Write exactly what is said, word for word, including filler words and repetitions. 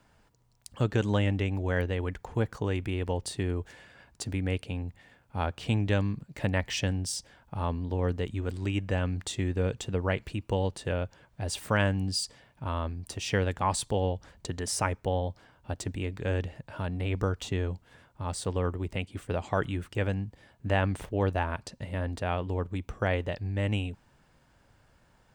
a good landing where they would quickly be able to to be making uh, kingdom connections. Um, Lord, that you would lead them to the to the right people, to as friends, um, to share the gospel, to disciple, uh, to be a good uh, neighbor to. Uh, so, Lord, we thank you for the heart you've given them for that. And, uh, Lord, we pray that many